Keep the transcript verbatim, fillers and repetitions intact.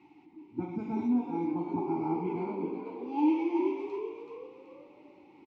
Dagdagan mo kahit magpakarami ka lang. Yes.